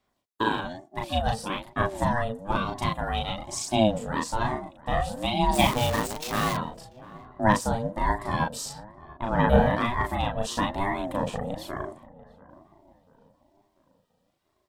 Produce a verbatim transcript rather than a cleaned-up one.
Um, if he looks like a very well-decorated stage wrestler, there's videos of him as a child wrestling bear cubs and whatever. I, I forget which Siberian country he's from.